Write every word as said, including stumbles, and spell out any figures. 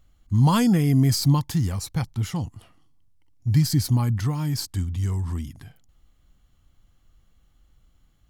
My name is Mattias Pettersson. This is my dry studio read.